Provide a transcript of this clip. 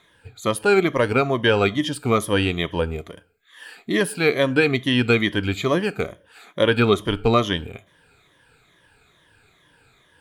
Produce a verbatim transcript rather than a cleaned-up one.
Составили программу биологического освоения планеты. Если эндемики ядовиты для человека, родилось предположение,